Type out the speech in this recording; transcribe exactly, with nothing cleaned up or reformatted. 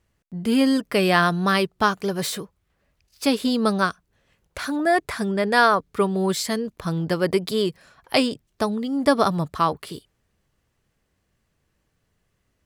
ꯗꯤꯜ ꯀꯌꯥ ꯃꯥꯏ ꯄꯥꯛꯂꯕꯁꯨ ꯆꯍꯤ ꯃꯉꯥ ꯊꯪꯅ ꯊꯪꯅꯅ ꯄ꯭ꯔꯣꯃꯣꯁꯟ ꯐꯪꯗꯕꯗꯒꯤ ꯑꯩ ꯇꯧꯅꯤꯡꯗꯕ ꯑꯃ ꯐꯥꯎꯈꯤ꯫